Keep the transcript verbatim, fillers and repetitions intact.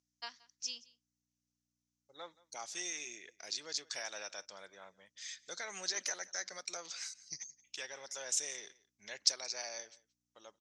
जी। मतलब काफी अजीब अजीब ख्याल आ जाता है तुम्हारे दिमाग में। तो खैर मुझे क्या लगता है कि मतलब कि अगर मतलब ऐसे नेट चला जाए मतलब